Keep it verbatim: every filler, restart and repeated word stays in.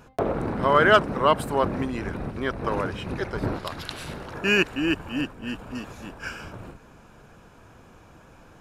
Говорят, рабство отменили. Нет, товарищи, это не так.